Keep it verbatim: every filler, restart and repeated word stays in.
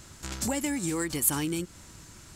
Whether you're designing,